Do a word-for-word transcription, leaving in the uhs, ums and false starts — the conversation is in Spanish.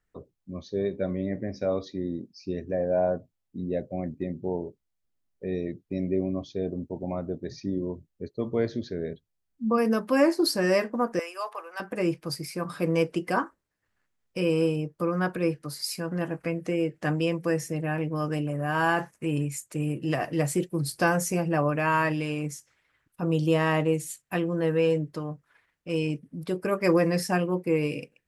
No sé, también he pensado si, si es la edad y ya con el tiempo eh, tiende uno a ser un poco más depresivo. Esto puede suceder. Bueno, puede suceder, como te digo, por una predisposición genética, eh, por una predisposición de repente también puede ser algo de la edad, este, la- las circunstancias laborales, familiares, algún evento. Eh, yo creo que, bueno, es algo que